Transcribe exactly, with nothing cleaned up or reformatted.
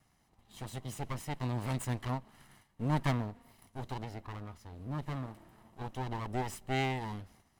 sur ce qui s'est passé pendant vingt-cinq ans, notamment autour des écoles à Marseille, notamment autour de la D S P, euh,